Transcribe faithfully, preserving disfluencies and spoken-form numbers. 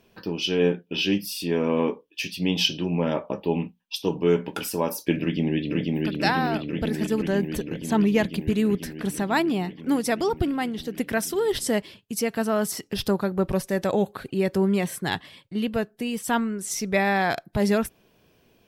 как-то уже жить, э, чуть меньше думая о том, чтобы покрасоваться перед другими людьми, другими людьми, Когда другими людьми. Когда происходил вот этот людьми, другими, самый яркий другими, период другими, красования, другими, ну, у тебя было понимание, что ты красуешься, и тебе казалось, что как бы просто это ок, и это уместно, либо ты сам себя позёр?